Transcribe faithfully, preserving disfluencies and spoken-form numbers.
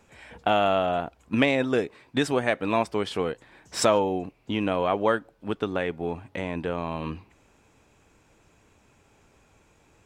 Uh, man, look, this is what happened. Long story short. So, you know, I work with the label, and um,